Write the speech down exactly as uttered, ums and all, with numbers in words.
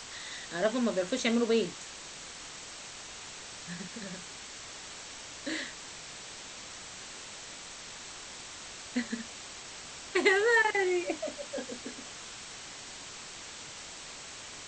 اعرفهم ما بيعرفوش يعملوا بيض. يا ماري